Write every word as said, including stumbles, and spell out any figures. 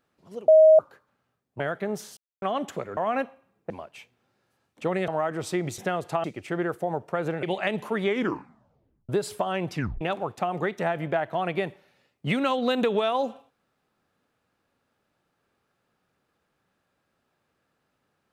a little work. Americans on Twitter are on it much. Joining us, Tom Rogers, C N B C Now's top contributor, former president and creator of this fine network. Tom, great to have you back on again. You know Linda well.